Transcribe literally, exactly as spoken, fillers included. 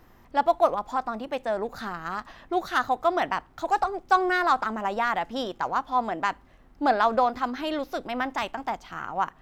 แล้วปรากฏว่าพอตอนที่ไปเจอลูกค้าลูกค้าเขาก็เหมือนแบบเขาก็ต้องจ้องหน้าเราตามมารยาทอะพี่แต่ว่าพอเหมือนแบบเหมือนเราโดนทำให้รู้สึกไม่มั่นใจตั้งแต่เช้าอะ